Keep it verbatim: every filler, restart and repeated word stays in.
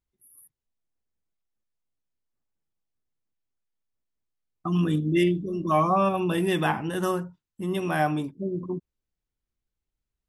Không, mình đi cũng có mấy người bạn nữa thôi. Thế nhưng mà mình không không